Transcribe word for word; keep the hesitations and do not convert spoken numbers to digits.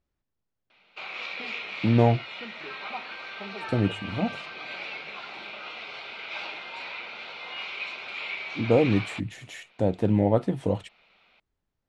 Non. Putain, mais tu me rentres? Bah, ouais, mais tu, tu, tu t'as tellement raté, il va falloir que tu